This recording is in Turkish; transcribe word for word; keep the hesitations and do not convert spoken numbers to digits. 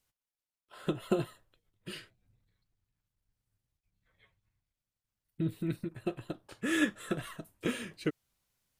Çok